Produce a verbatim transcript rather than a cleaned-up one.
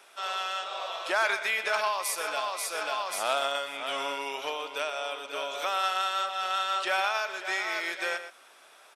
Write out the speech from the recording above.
گردید حاصل اندوه و درد و غم گردید